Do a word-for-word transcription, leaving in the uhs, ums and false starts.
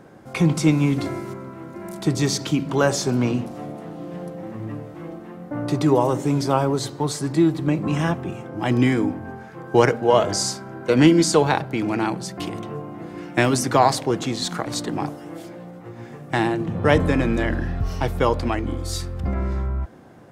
continued to just keep blessing me to do all the things I was supposed to do to make me happy. I knew what it was that made me so happy when I was a kid. And it was the gospel of Jesus Christ in my life. And right then and there, I fell to my knees.